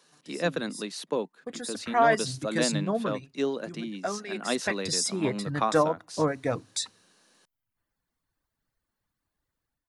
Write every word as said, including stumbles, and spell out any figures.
He evidently spoke because he noticed that Lenin felt ill at ease and isolated among the Cossacks. Or a goat.